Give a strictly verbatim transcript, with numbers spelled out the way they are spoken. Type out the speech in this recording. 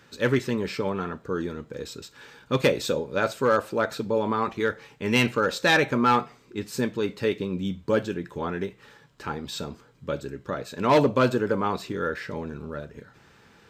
Everything is shown on a per unit basis. Okay, so that's for our flexible amount here. And then for our static amount, it's simply taking the budgeted quantity times some budgeted price. And all the budgeted amounts here are shown in red here.